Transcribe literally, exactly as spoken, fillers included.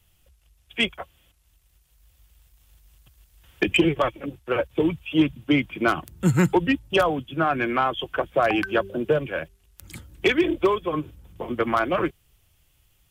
Speaker. The twenty percent so debate now. Obi tia ojina ne na so kasa ye dia condemn her. Even those on on the minority